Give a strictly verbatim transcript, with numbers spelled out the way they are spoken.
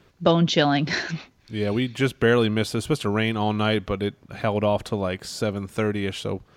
bone chilling. Yeah, we just barely missed it. It was supposed to rain all night, but it held off to like seven thirty-ish, so